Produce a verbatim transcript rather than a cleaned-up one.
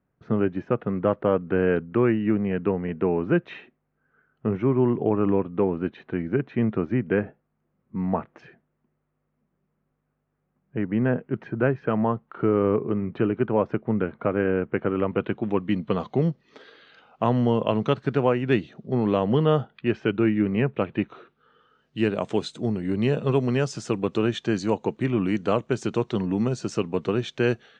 Sunt înregistrat în data de doi iunie două mii douăzeci, în jurul orelor douăzeci și treizeci, într-o zi de marți. Ei bine, îți dai seama că în cele câteva secunde care, pe care le-am petrecut vorbind până acum, am aruncat câteva idei. Unul la mână este doi iunie, practic ieri a fost unu iunie. În România se sărbătorește ziua copilului, dar peste tot în lume se sărbătorește